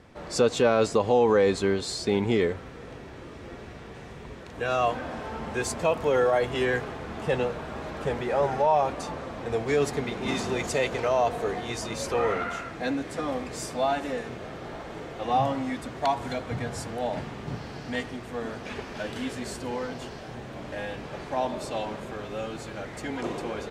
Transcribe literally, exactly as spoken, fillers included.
such as the hole raisers seen here. Now, this coupler right here can, uh, can be unlocked, and the wheels can be easily taken off for easy storage. And the tongues slide in, allowing you to prop it up against the wall, making for an easy storage and a problem solver for those who have too many toys.